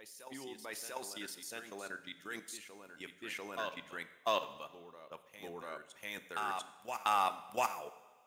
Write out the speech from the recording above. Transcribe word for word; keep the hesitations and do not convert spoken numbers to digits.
fueled by Celsius Essential Energy Drinks, the official energy drink of the Florida Panthers. Uh, wow. Uh, wow.